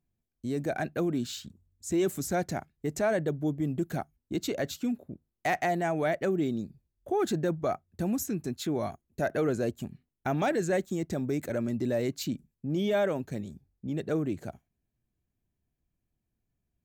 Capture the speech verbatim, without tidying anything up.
ya ga an ɗaure shi, sai ya fusata, ya tara dabbobin duka, ya ce a cikinku, ‘ya'yana wa ya ɗaure ni? Kowace dabba ta musunta cewa ta ɗaura zakin. Amma da zakin ya tambayi ƙaramin dila ya ce, ni yaronka ne, ni na ɗaure ka.